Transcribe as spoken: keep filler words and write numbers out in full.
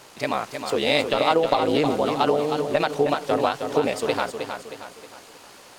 ထဲမှာဆိုရင်ကျွန်တော်အားလုံးပါဝင်ရေးမှုပေါ့နော်အားလုံးလက်မှတ်ထိုးမှကျွန်တော်ကထိုးမယ်ဆိုတဲ့ဟာ